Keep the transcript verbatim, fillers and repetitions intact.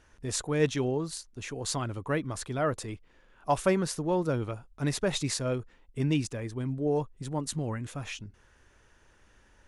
Their square jaws, the sure sign of a great muscularity, are famous the world over, and especially so in these days when war is once more in fashion.